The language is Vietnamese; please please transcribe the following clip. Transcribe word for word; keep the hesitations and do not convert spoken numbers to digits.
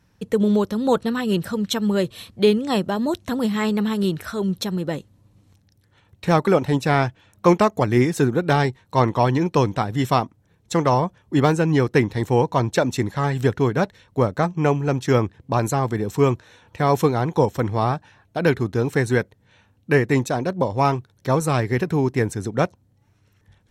từ mùng một tháng một năm hai nghìn không trăm mười đến ngày ba mươi mốt tháng mười hai năm hai nghìn không trăm mười bảy. Theo kết luận thanh tra, công tác quản lý sử dụng đất đai còn có những tồn tại vi phạm. Trong đó, Ủy ban nhân dân nhiều tỉnh, thành phố còn chậm triển khai việc thu hồi đất của các nông lâm trường bàn giao về địa phương theo phương án cổ phần hóa đã được Thủ tướng phê duyệt, để tình trạng đất bỏ hoang kéo dài gây thất thu tiền sử dụng đất.